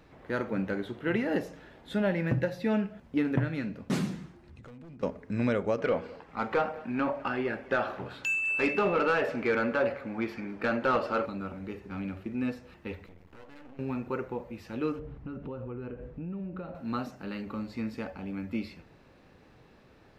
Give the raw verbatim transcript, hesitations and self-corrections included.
que dar cuenta que sus prioridades son la alimentación y el entrenamiento. Y con punto número cuatro, acá no hay atajos. Hay dos verdades inquebrantables que me hubiesen encantado saber cuando arranqué este camino fitness. Es que un buen cuerpo y salud no te puedes volver nunca más a la inconsciencia alimenticia.